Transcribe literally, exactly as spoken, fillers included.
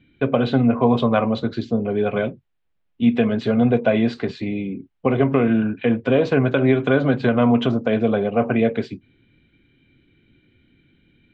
te parecen en el juego son armas que existen en la vida real y te mencionan detalles que sí, por ejemplo, el, el tres el Metal Gear tres menciona muchos detalles de la Guerra Fría que sí